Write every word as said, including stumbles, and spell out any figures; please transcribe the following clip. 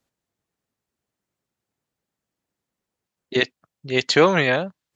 Yet- yetiyor mu ya?